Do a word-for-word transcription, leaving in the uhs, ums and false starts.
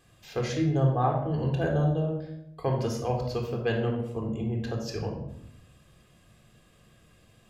verschiedener Marken untereinander kommt es auch zur Verwendung von Imitationen.